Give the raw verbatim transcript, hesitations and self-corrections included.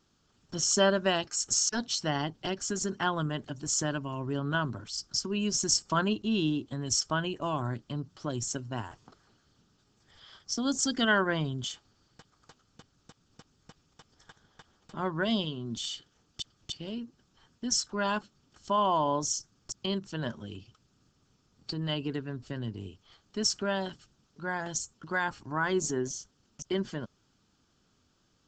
the set of x such that x is an element of the set of all real numbers. So we use this funny e and this funny r in place of that. So let's look at our range. Our range, okay, this graph falls infinitely to negative infinity. This graph, graph, graph rises infinitely